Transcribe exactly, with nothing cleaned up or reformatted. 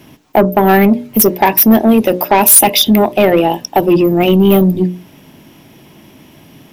A barn is approximately the cross-sectional area of a uranium nuclear